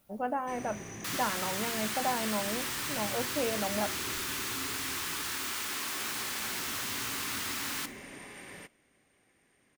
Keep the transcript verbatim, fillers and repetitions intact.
ก็ได้แบบด่าน้องยังไงก็ได้น้องน้องโอเคน้องแบบ